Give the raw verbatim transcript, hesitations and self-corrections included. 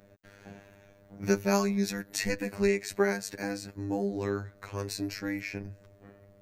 The values are typically expressed as molar concentration.